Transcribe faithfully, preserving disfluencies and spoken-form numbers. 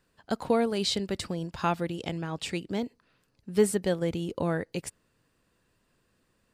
a correlation between poverty and maltreatment, visibility or ex-